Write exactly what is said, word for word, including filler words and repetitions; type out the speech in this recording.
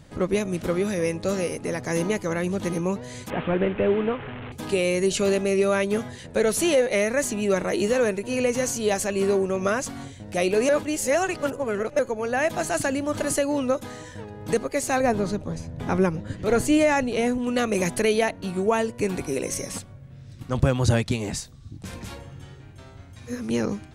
Propias, mis propios eventos de, de la academia, que ahora mismo tenemos casualmente uno, que es de show de medio año. Pero sí, he, he recibido a raíz de lo de Enrique Iglesias, sí ha salido uno más, que ahí lo dieron Priseador, y como, como la vez pasada salimos tres segundos, después que salga, entonces pues hablamos. Pero sí es, es una mega estrella igual que Enrique Iglesias. No podemos saber quién es. Me da miedo.